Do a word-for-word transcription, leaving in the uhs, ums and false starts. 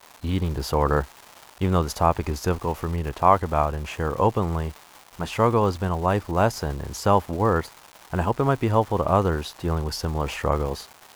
eating disorder. Even though this topic is difficult for me to talk about and share openly, my struggle has been a life lesson in self-worth, and I hope it might be helpful to others dealing with similar struggles.